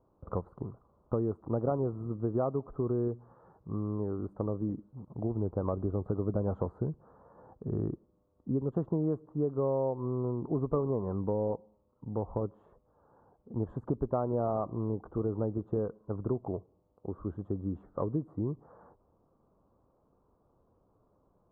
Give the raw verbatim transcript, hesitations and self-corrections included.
Kwiatkowskim. To jest nagranie z wywiadu, który stanowi główny temat bieżącego wydania Szosy. Jednocześnie jest jego uzupełnieniem, bo, bo choć nie wszystkie pytania, które znajdziecie w druku, usłyszycie dziś w audycji,